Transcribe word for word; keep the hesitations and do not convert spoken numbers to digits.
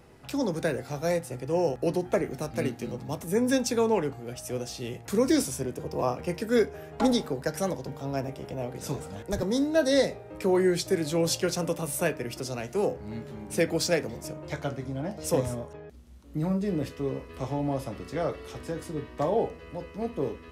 今日の舞台で輝いてたけど踊ったり歌ったりっていうのとまた全然違う能力が必要だし、プロデュースするってことは結局見に行くお客さんのことも考えなきゃいけないわけじゃないですか。なんかみんなで共有してる常識をちゃんと携えてる人じゃないと成功しないと思うんですよ。客観的なね。そうです。日本人の人パフォーマーさんたちが活躍する場をもっともっと